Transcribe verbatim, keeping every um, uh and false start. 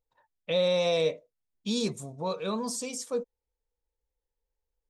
É, Ivo, vo- eu não sei se foi